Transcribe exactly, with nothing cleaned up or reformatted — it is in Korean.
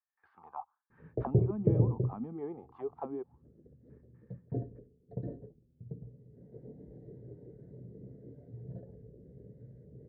장기간 유행으로 감염 요인이 지역 사회에